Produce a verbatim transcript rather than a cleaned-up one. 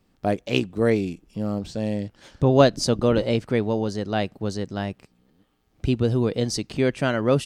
like eighth grade. You know what I'm saying? But what? So go to eighth grade. What was it like? Was it like people who were insecure trying to roast